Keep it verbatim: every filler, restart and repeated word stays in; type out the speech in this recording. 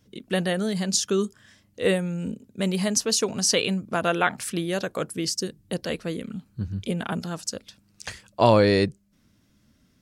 blandt andet i hans skød. Øhm, men i hans version af sagen var der langt flere, der godt vidste, at der ikke var hjemmel, mm-hmm. end andre har fortalt. Og øh,